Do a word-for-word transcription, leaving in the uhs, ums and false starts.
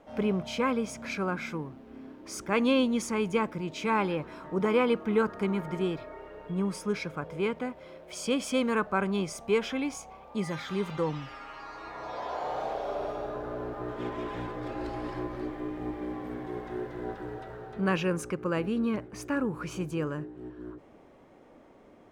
примчались к шалашу. С коней не сойдя кричали, ударяли плетками в дверь. Не услышав ответа, все семеро парней спешились и зашли в дом. На женской половине старуха сидела.